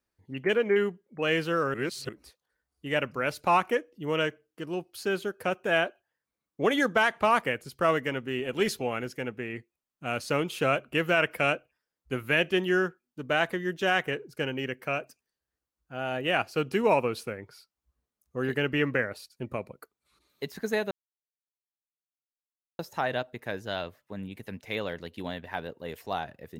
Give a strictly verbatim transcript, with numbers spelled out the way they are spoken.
You get a new blazer or a suit. You got a breast pocket. You want to get a little scissor, cut that. One of your back pockets is probably going to be, at least one is going to be uh, sewn shut. Give that a cut. The vent in your the back of your jacket is going to need a cut. Uh, yeah, so do all those things, or you're going to be embarrassed in public. It's because they have those tied up because of when you get them tailored, like you want to have it lay flat. If